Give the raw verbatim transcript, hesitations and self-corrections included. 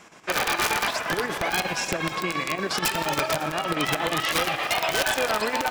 thirty-five seventeen. Anderson coming on the down now, but he's got one short. Whistler on rebound.